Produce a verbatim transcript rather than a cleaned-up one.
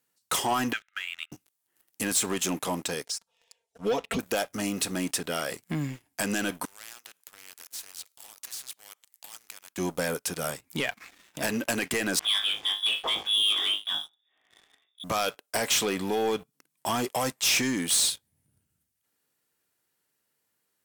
kind of meaning in its original context. What could that mean to me today? Mm. And then a grounded prayer that says, oh, this is what I'm going to do about it today. Yeah. yeah. And and again, as but actually, Lord, I, I choose